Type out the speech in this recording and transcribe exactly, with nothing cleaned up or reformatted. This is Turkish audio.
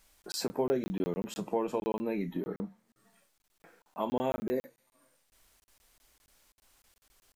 spora gidiyorum, spor salonuna gidiyorum. Ama abi